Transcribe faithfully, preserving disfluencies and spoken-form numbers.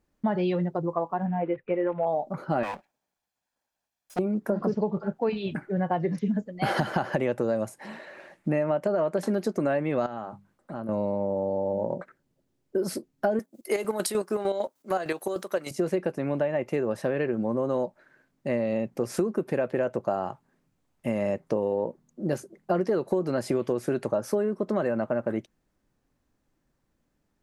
まで良いのかどうかわからないですけれども、はい。人格なんかすごくかっこいいような感じがしますね。ありがとうございます。ね、まあ、ただ私のちょっと悩みは、あのーすある英語も中国語も、まあ、旅行とか日常生活に問題ない程度は喋れるものの、えーっと、すごくペラペラとか、えーっと、じゃあある程度高度な仕事をするとか、そういうことまではなかなかでき